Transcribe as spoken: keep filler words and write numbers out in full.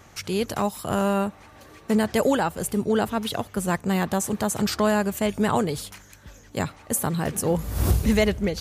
steht, auch äh, wenn das der Olaf ist. Dem Olaf habe ich auch gesagt, naja, das und das an Steuer gefällt mir auch nicht. Ja, ist dann halt so. Bewertet mich.